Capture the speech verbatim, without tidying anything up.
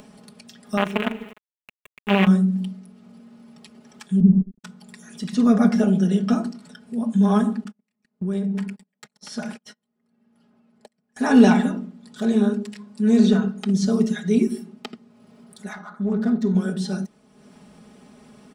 واضح؟ ماي تكتبها بأكثر من طريقة، ماي ويب سايت. الآن لاحظ، خلينا نرجع نسوي تحديث. لاحظ ويلكم تو ماي ويب سايت.